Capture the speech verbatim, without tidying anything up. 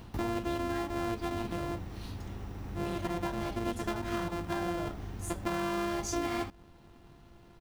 โอ้ยดีมากเลยถ้างั้นเดี๋ยวมีอะไรบ้างนะที่พี่จะต้องทำเออสปาใช่ไหม